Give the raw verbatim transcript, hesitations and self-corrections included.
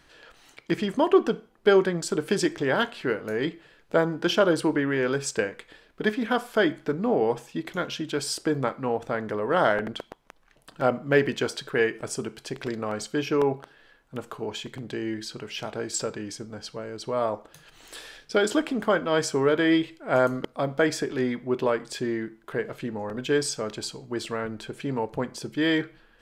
If you've modelled the building sort of physically accurately, then the shadows will be realistic. But if you have faked the north, you can actually just spin that north angle around, um, maybe just to create a sort of particularly nice visual. And of course you can do sort of shadow studies in this way as well. So it's looking quite nice already. Um, I basically would like to create a few more images, so I'll just sort of whiz around to a few more points of view.